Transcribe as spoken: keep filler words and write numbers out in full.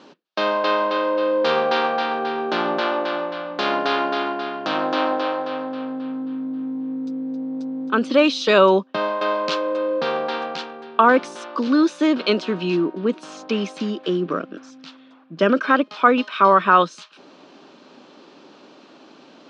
On today's show, our exclusive interview with Stacey Abrams, Democratic Party powerhouse,